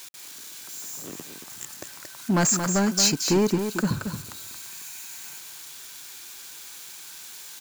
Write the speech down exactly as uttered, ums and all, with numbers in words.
Москва четыре ка.